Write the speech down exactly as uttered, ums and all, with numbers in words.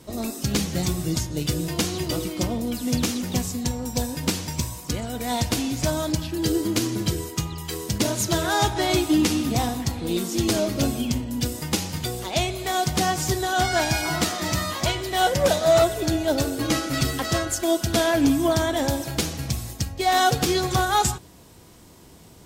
Walking down this lane, but he calls me Casanova. Tell that he's untrue. Cause my baby, I'm crazy over you. I ain't no Casanova, I ain't no Romeo. I don't smoke marijuana. Girl, you must